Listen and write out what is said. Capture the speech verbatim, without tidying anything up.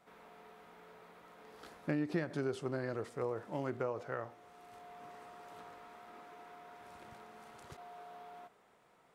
And you can't do this with any other filler, only Belotero.